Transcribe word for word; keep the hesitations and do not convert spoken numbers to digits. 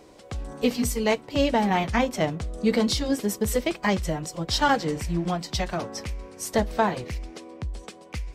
If you select Pay by Line item, you can choose the specific items or charges you want to check out. Step five.